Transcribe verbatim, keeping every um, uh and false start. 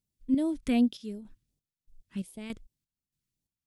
"No, thank you," I said.